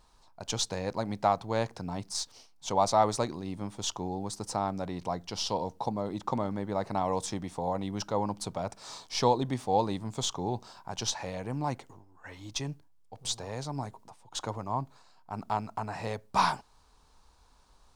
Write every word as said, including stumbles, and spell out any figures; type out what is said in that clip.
I just heard, like, my dad worked the nights, so as I was, like, leaving for school was the time that he'd, like, just sort of come out, he'd come home maybe, like, an hour or two before, and he was going up to bed. Shortly before leaving for school, I just heard him, like, raging upstairs. I'm like, what the fuck's going on? And, and, and I hear, bang!